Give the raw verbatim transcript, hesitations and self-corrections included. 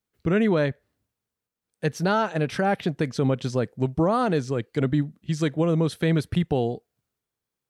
But anyway, it's not an attraction thing so much as like LeBron is like going to be, he's like one of the most famous people